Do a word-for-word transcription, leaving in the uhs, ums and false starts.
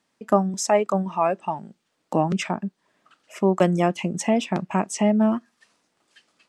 西貢西貢海傍廣場附近有停車場泊車嗎